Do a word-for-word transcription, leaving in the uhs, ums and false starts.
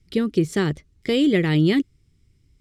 क्योंकि साथ कई लड़ाइयाँ